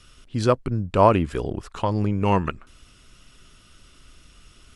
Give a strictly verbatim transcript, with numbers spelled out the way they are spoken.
He's up in Dottyville with Conley Norman.